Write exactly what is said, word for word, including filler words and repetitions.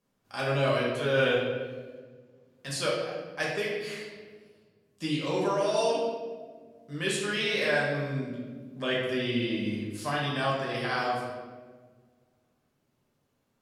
I don't know, it, uh and so I I think the overall mystery and, like, the finding out they have